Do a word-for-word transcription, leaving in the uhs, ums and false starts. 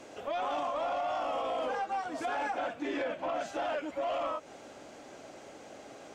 Sakat diye başlar.